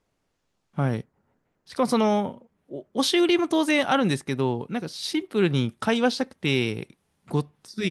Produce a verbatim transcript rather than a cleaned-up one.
はい。しかもその、お押し売りも当然あるんですけど、なんかシンプルに会話したくて、ごっつい